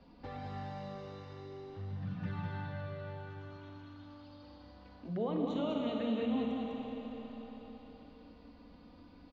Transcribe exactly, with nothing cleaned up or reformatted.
Buongiorno e benvenuti.